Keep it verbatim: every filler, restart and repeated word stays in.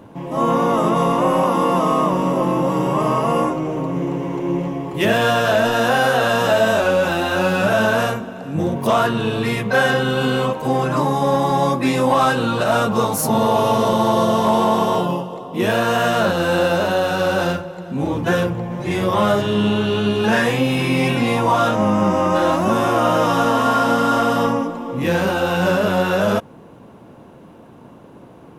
مقلب القلوب والأبصار يا مدبر الليل والنهار يا